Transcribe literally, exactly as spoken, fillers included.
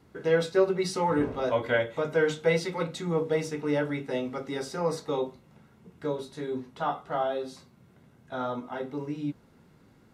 They're still to be sorted, but okay. But there's basically two of basically everything. But the oscilloscope goes to top prize, um, I believe.